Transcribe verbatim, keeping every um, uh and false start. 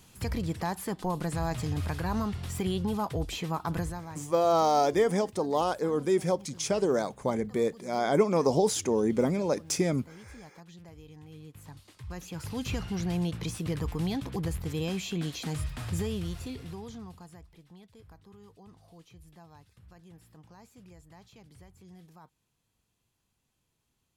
аккредитация по образовательным программам среднего общего образования. Uh, they have helped a lot, or they've helped each other out quite a bit. Uh, I don't know the whole story, but I'm going to let Tim. Во всех случаях нужно иметь при себе документ, удостоверяющий личность. Заявитель должен указать предметы, которые он хочет сдавать. В одиннадцатом классе для сдачи обязательны два